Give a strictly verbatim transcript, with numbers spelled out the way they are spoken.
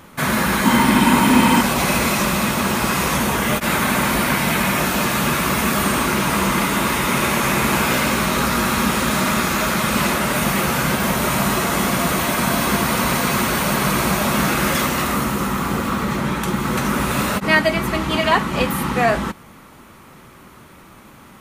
Now that it's been heated up, it's the